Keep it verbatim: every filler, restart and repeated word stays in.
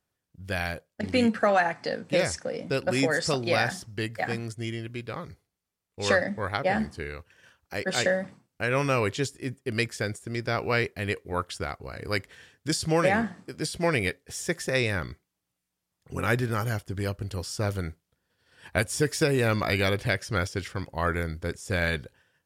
that like being lead, proactive, basically. Yeah, that leads to yeah, less big yeah. things needing to be done or, sure. or happening yeah. to you. I, For I, sure. I don't know. It just, it, it makes sense to me that way. And it works that way. Like this morning, yeah. this morning at six a.m. when I did not have to be up until seven, at six a.m. I got a text message from Arden that said,